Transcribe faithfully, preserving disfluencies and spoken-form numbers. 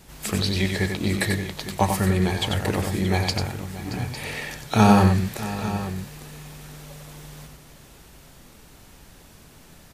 For instance, you could you could offer me metta, I could offer you metta. Um, um,